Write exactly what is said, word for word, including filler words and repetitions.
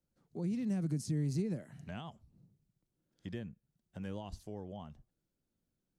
Well, he didn't have a good series either. No, he didn't. And they lost four one.